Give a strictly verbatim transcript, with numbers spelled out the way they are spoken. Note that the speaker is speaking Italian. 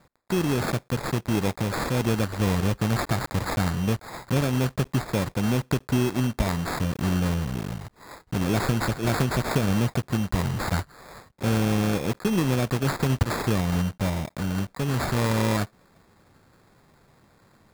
Tu riesci a percepire che è serio davvero, che non sta scherzando, era molto più forte, molto più intenso, il, il, la, senza, la sensazione è molto più intensa. E, e quindi mi ha dato questa impressione un po', come se